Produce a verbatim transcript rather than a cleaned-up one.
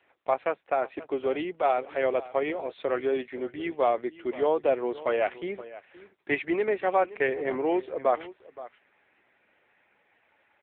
پس از تاثیرگذاری بر ایالت‌های استرالیای جنوبی و ویکتوریا در روزهای اخیر، پیش بینی می شود که امروز بخش